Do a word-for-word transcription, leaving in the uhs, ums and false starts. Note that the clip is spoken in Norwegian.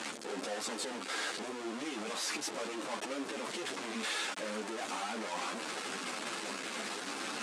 omtales han som den lynraske sparringpartneren til Rocky. Det er da